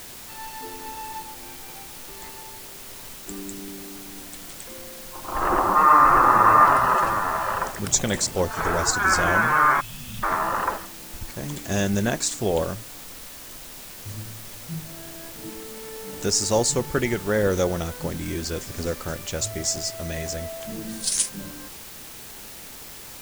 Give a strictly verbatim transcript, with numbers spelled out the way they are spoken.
We're just going to explore through the rest of the zone. Okay, and the next floor. This is also a pretty good rare, though we're not going to use it because our current chess piece is amazing.